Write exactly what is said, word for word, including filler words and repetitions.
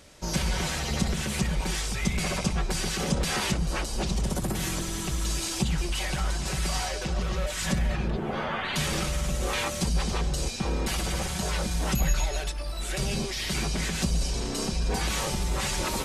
I call it villain chic.